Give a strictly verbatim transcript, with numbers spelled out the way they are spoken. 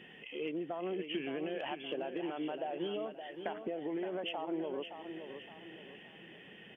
Nizamın üç üzvünü həbs elədi. Məmməd Əzizov, Bəxtiyar Quliyev və Şahin Novruz.